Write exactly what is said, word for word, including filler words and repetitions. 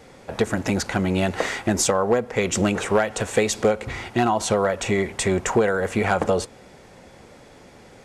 different things coming in, and so our web page links right to Facebook and also right to, to Twitter if you have those